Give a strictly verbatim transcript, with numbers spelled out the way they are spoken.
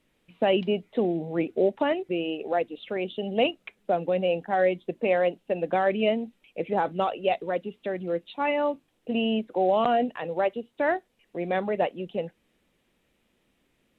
decided to reopen the registration link. So I'm going to encourage the parents and the guardians, if you have not yet registered your child, please go on and register. Remember that you can